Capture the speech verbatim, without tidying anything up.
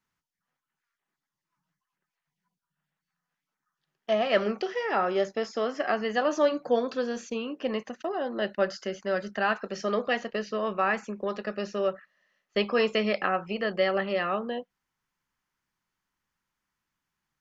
É, é muito real. E as pessoas, às vezes, elas vão em encontros assim, que nem tá falando, né? Pode ter esse negócio de tráfico, a pessoa não conhece a pessoa, vai, se encontra com a pessoa sem conhecer re- a vida dela real, né?